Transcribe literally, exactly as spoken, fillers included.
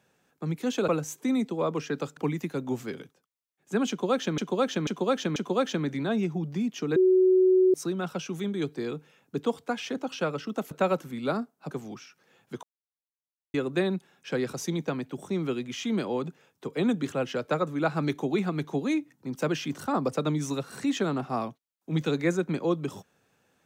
במקרה של הפלסטינית הוא רואה בו שטח פוליטיקה גוברת. זה מה שקורה כשקורה כשקורה כשקורה כשמדינה יהודית שולטת עשרים מהחשובים ביותר בתוך תא שטח שהרשות הפתר הטבילה הכבוש. וירדן, שהיחסים איתה מתוחים ורגישים מאוד, טוענת בכלל שאתר הטבילה המקורי המקורי נמצא בשטחה, בצד המזרחי של הנהר, ומתרגזת מאוד בכל